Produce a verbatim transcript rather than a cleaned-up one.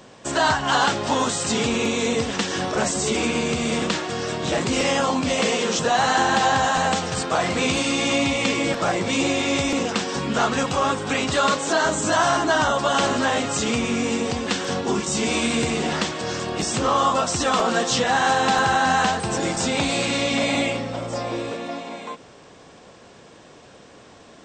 Отпусти, прости, я не умею ждать. Пойми, пойми, нам любовь придется заново найти, уйти и снова все начать. Лети.